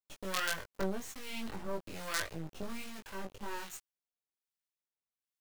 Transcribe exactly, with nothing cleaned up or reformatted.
for, for listening. I hope you are enjoying the podcast.